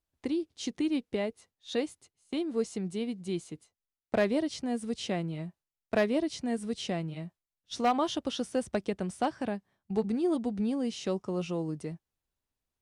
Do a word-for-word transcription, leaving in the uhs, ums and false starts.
три, четыре, пять, шесть, семь, восемь, девять, десять. Проверочное звучание. Проверочное звучание. Шла Маша по шоссе с пакетом сахара, бубнила-бубнила и щелкала желуди.